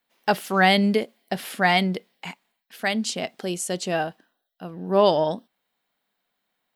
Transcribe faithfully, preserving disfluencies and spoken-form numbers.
a friend, a friend, friendship plays such a, a role